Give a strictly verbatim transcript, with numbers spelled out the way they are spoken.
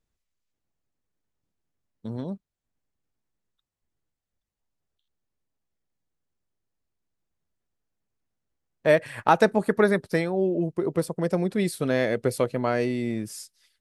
Uhum. É, até porque, por exemplo, tem o, o, o pessoal comenta muito isso, né? O pessoal que é mais